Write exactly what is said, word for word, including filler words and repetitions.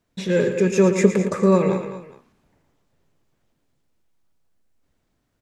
是就只有去补课了。